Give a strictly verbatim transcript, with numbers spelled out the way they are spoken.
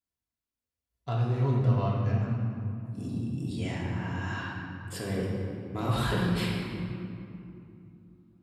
అలానే ఉంటావా అంటే?いいや、それ、周り